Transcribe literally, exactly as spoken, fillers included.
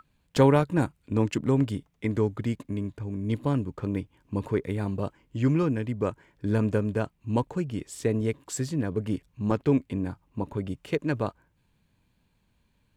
ꯆꯥꯎꯔꯥꯛꯅ ꯅꯣꯡꯆꯨꯞꯂꯣꯝꯒꯤ Indo Greek ꯅꯤꯡꯊꯧ ꯅꯤꯄꯥꯟꯕꯨ ꯈꯪꯅꯩ, ꯃꯈꯣꯏ ꯑꯌꯥꯝꯕ ꯌꯨꯝꯂꯣꯟꯅꯔꯤꯕ ꯂꯝꯗꯝꯗ ꯃꯈꯣꯏꯒꯤ ꯁꯦꯟꯌꯦꯛ ꯁꯤꯖꯤꯟꯅꯕꯒꯤ ꯃꯇꯨꯡ ꯏꯟꯅ ꯃꯈꯣꯏꯒꯤ ꯈꯦꯠꯅꯕ